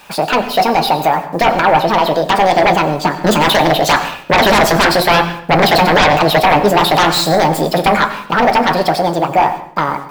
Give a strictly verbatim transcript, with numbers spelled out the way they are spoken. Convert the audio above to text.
是看学生的选择，你就拿我学校来举例，到时候你也可以问一下你想你想要去的那个学校。我的学校的情况是说，我们的学生从幼儿园开始学中文，一直到学到十年级，就是中考。然后那个中考就是九十年级两个呃